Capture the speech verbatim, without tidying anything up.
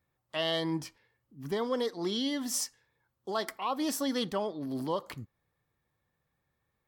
And then when it leaves, like, obviously they don't look